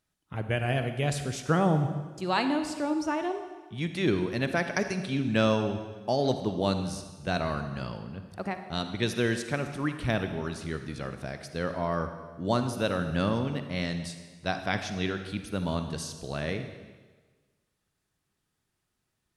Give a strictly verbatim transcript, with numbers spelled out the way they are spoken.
I bet I have a guess for Strom. Do I know Strom's item? You do, and in fact, I think you know all of the ones that are known. Okay. Um, because there's kind of three categories here of these artifacts. There are ones that are known, and that faction leader keeps them on display.